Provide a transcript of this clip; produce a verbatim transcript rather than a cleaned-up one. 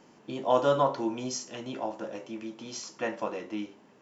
in order not to miss any of the activities planned for that day